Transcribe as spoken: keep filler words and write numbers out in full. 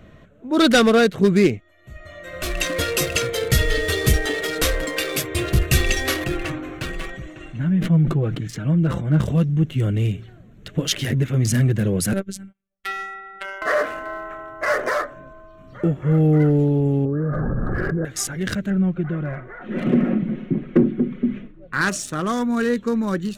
برو دمارایت خوبی. نمیفهم که وکیل سلام در خانه خود بود یا نه. تو باش که یک دفعه می زنگ دروازه را بزن. اوهو یک سگ خطرناک داره. السلام علیکم حاجی